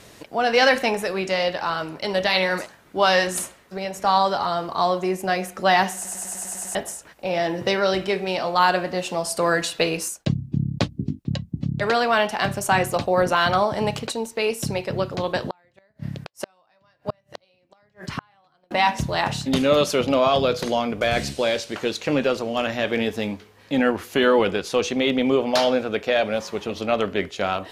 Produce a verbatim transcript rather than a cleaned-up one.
One of the other things that we did um, in the dining room was we installed um, all of these nice glass sets, and they really give me a lot of additional storage space. I really wanted to emphasize the horizontal in the kitchen space to make it look a little bit larger. So I went with a larger tile on the backsplash. And you notice there's no outlets along the backsplash because Kimberly doesn't want to have anything interfere with it. So she made me move them all into the cabinets, which was another big job.